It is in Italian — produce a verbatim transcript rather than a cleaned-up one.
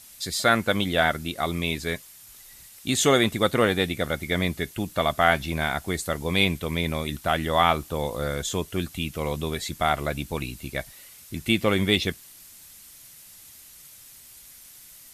sessanta miliardi al mese. Il Sole ventiquattro Ore dedica praticamente tutta la pagina a questo argomento, meno il taglio alto eh, sotto il titolo dove si parla di politica. Il titolo invece